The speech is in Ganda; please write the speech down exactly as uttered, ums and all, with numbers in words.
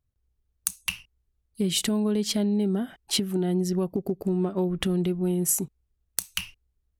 Ekitongole kya NEMA kivunaanyizibwa ku kukuuma obutonde bw'ensi.